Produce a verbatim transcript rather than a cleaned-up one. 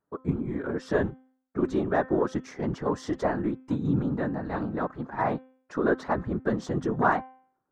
孕育而生。如今 Red Bull 是全球市占率第一名的能量饮料品牌。除了产品本身之外，